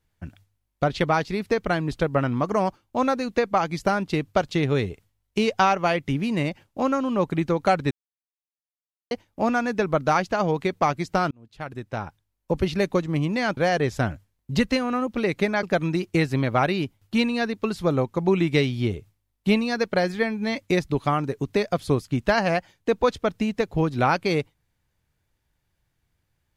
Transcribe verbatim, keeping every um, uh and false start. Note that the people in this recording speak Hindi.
पर शहबाज शरीफ के प्राइम मिनिस्टर बनन मगरों उन्हां दे उत्ते पाकिस्तान च परचे होए। ए आर वाई टीवी ने उन्हां नूं नौकरी तो कढ दित्ता। उन्हां ने दिलबरदाश्ता होकर पाकिस्तान नूं छड्ड दित्ता। वो पिछले कुछ महीनों रह रहे सन जिथे उन्हां नूं भुलेखे नाल करन दी इह जिम्मेवारी कीनिया दी पुलिस वल्लों कबूली गई है। कीनिया के प्रेजिडेंट ने इस दुखान के उत्ते अफसोस किया है ते पुछ परती ते खोज ला के